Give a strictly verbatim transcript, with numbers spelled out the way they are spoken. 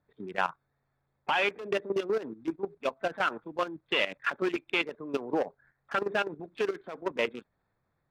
있습니다. 바이든 대통령은 미국 역사상 두 번째 가톨릭계 대통령으로 항상 묵주를 차고 매주